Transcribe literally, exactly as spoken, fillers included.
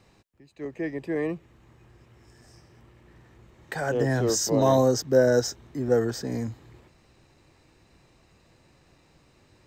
He's still kicking too, ain't he? Goddamn, smallest bass you've ever seen.